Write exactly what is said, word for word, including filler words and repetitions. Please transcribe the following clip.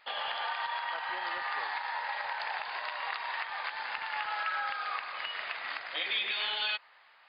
Not the end of this game. eighty-nine.